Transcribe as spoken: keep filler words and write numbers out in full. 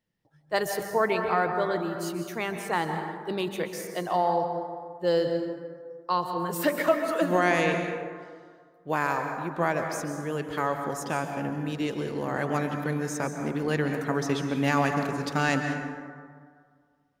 that is supporting our ability to transcend the matrix and all the awfulness that comes with it. Right. Wow, you brought up some really powerful stuff, and immediately, Laura, I wanted to bring this up maybe later in the conversation, but now I think it's the time.